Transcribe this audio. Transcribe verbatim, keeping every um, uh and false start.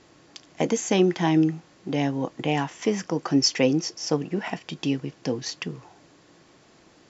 At the same time, there, were, there are physical constraints, so you have to deal with those too.